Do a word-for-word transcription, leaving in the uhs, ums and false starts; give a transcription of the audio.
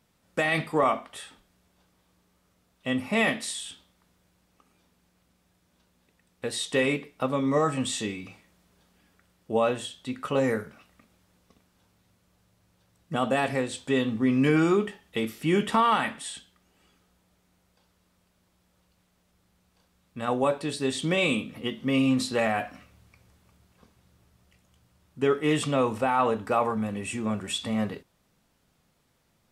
bankrupt, and hence a state of emergency was declared. Now that has been renewed a few times. Now what does this mean? It means that there is no valid government as you understand it.